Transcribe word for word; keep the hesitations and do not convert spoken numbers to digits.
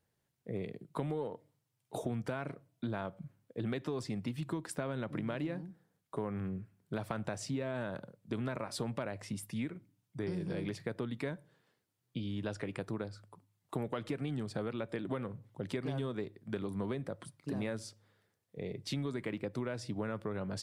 eh, cómo juntar la, el método científico que estaba en la primaria uh-huh. con la fantasía de una razón para existir de, uh-huh. de la Iglesia Católica y las caricaturas. Como cualquier niño, o sea, ver la tele. Bueno, cualquier claro. niño de, de los noventa, pues claro. tenías eh, chingos de caricaturas y buena programación.